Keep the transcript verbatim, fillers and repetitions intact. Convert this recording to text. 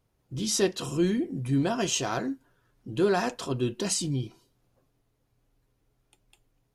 dix-sept rue du Maréchal Delattre de Tassigny